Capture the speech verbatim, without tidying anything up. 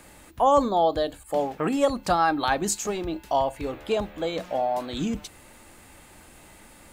All know that for real-time live streaming of your gameplay on YouTube,